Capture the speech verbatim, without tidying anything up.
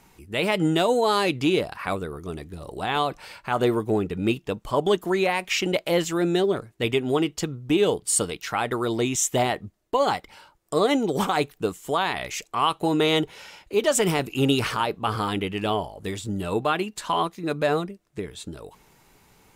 They had no idea how they were going to go out, how they were going to meet the public reaction to Ezra Miller. They didn't want it to build, so they tried to release that. But unlike The Flash, Aquaman, it doesn't have any hype behind it at all. There's nobody talking about it. There's no